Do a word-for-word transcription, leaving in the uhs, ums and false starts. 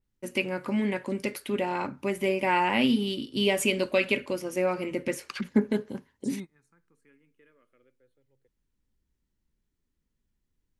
pues, tenga como una contextura pues delgada y, y haciendo cualquier cosa se bajen de peso. Sí, exacto. Si alguien quiere bajar de peso es lo que